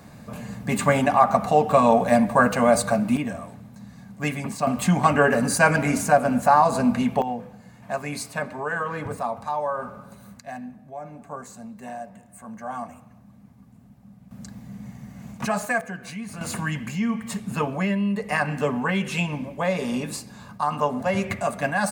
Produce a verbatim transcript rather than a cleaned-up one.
between Acapulco and Puerto Escondido, leaving some two hundred seventy-seven thousand people at least temporarily without power and one person dead from drowning. Just after Jesus rebuked the wind and the raging waves on the Lake of Gennesaret,